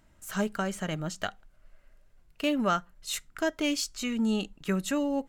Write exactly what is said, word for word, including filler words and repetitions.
再開されました。県は出荷停止中に漁場を